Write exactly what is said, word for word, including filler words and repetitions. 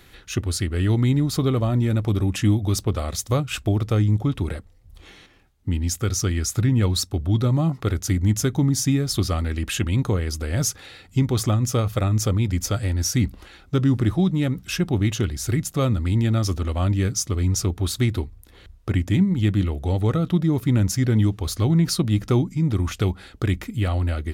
Še posebej je omenil sodelovanje na področju gospodarstva, športa in kulture. Minister se je strinjal s pobudama predsednice komisije Suzane Lep Šimenko S D S in poslanca Franca Medica N S I, da bi v prihodnje še povečali sredstva namenjena za delovanje Slovencev po svetu. Pri tem je bilo govora tudi o financiranju poslovnih subjektov in društev prek javne agencije.